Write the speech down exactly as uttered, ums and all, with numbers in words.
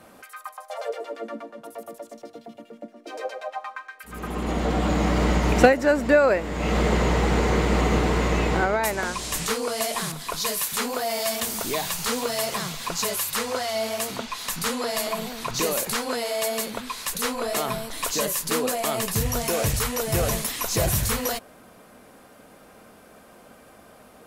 Say just do it. All right now. Do it, uh, just do it. Yeah. Do it, uh, just do it. Do it, just do it. Do it, uh, just do it. Uh, do it, do it, do it, just do it.